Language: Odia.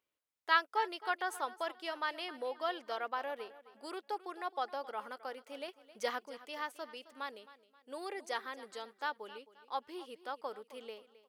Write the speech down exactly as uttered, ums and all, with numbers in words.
ତାଙ୍କ ନିକଟ ସମ୍ପର୍କୀୟମାନେ ମୋଗଲ ଦରବାରରେ ଗୁରୁତ୍ୱପୂର୍ଣ୍ଣ ପଦ ଗ୍ରହଣ କରିଥିଲେ, ଯାହାକୁ ଇତିହାସବିତ୍‌ମାନେ ନୂର୍ ଜାହାନ୍ ଜନ୍ତା ବୋଲି ଅଭିହିତ କରୁଥିଲେ ।